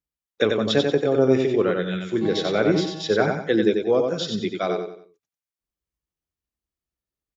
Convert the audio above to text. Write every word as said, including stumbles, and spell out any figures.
El concepte que haurà de figurar en el full de salaris serà el de quota sindical.